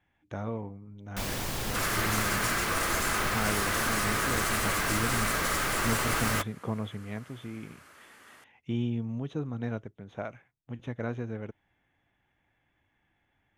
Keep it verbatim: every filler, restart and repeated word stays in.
Tahu. Nah, al momento de compartir nuestros conoci- conocimientos y, y muchas maneras de pensar. Muchas gracias de verdad.